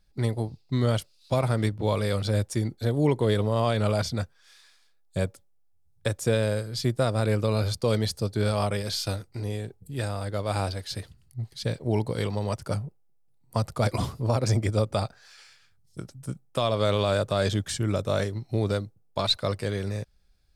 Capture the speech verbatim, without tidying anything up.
niin kuin myös parhaimpi puoli on se, että siinä, se ulkoilma on aina läsnä. Että et se sitä välillä tuollaisessa toimistotyöarjessa niin jää aika vähäiseksi se ulkoilmamatka, matkailu, varsinkin tota, talvella ja tai syksyllä tai muuten paskalkelilla, niin